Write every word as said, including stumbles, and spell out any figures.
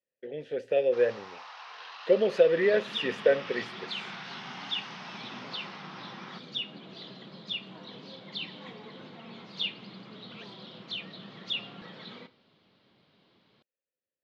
según su estado de ánimo. ¿Cómo sabrías si están tristes?